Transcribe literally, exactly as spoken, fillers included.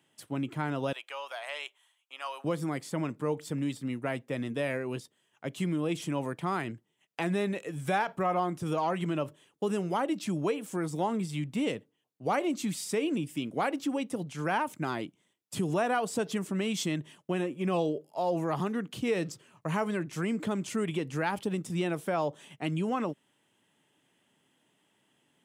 when he kind of let it go that, hey, you know, it wasn't like someone broke some news to me right then and there. It was accumulation over time. And then that brought on to the argument of, well, then why did you wait for as long as you did? Why didn't you say anything? Why did you wait till draft night to let out such information when, you know, over one hundred kids are having their dream come true to get drafted into the N F L, and you want to